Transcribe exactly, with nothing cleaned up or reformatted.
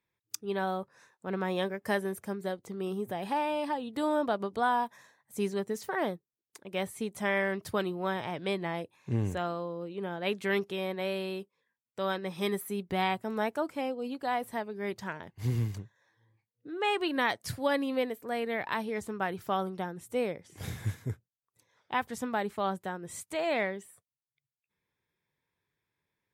you know, one of my younger cousins comes up to me and he's like, hey, how you doing? Blah, blah, blah. So he's with his friend. I guess he turned twenty-one at midnight. Mm. So, you know, they drinking, they throwing the Hennessy back. I'm like, okay, well, you guys have a great time. Maybe not twenty minutes later, I hear somebody falling down the stairs. After somebody falls down the stairs,